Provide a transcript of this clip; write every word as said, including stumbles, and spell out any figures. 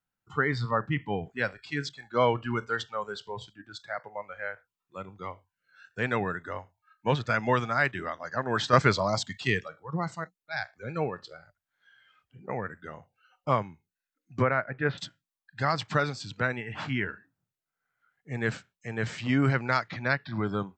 praise of our people. Yeah, the kids can go do what they know they're supposed to do. Just tap them on the head, let them go. They know where to go. Most of the time, more than I do. I'm like, I don't know where stuff is. I'll ask a kid, like, where do I find that? They know where it's at. They know where to go. Um, but I, I just, God's presence has been here. And if and if you have not connected with him,